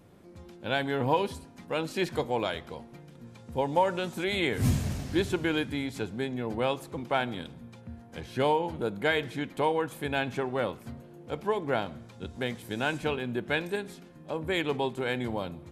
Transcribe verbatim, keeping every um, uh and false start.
And I'm your host, Francisco Colaico. For more than three years, Visibilities has been your wealth companion, a show that guides you towards financial wealth, a program that makes financial independence available to anyone